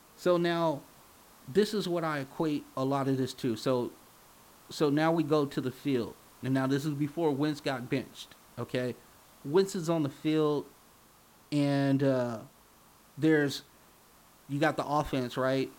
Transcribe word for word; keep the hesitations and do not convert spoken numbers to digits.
So now, this is what I equate a lot of this to. So, so now we go to the field. And now this is before Wentz got benched, okay? Wentz is on the field, and uh, there's, you got the offense, right?